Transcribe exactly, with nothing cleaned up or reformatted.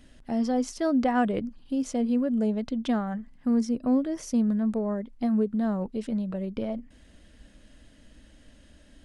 As I still doubted, he said he would leave it to John, who was the oldest seaman aboard, and would know if anybody did.